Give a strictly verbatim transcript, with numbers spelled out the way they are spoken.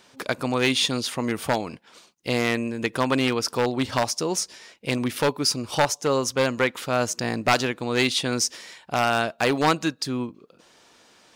accommodations from your phone. And the company was called We Hostels, and we focus on hostels, bed and breakfast, and budget accommodations. Uh, I wanted to